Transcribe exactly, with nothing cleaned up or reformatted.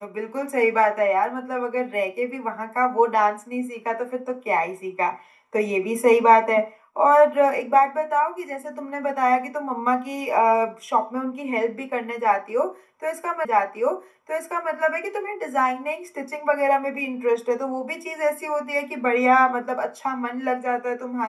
तो बिल्कुल सही बात है यार, मतलब अगर रह के भी वहां का वो डांस नहीं सीखा तो फिर तो क्या ही सीखा। तो ये भी सही बात है। और अ, एक बात बताओ कि जैसे तुमने बताया कि तुम मम्मा की शॉप में उनकी हेल्प भी करने जाती हो, तो इसका मैं जाती हो तो इसका मतलब है कि तुम्हें डिजाइनिंग स्टिचिंग वगैरह में भी इंटरेस्ट है। तो वो भी चीज़ ऐसी होती है कि बढ़िया, मतलब अच्छा मन लग जाता है तुम्हारा।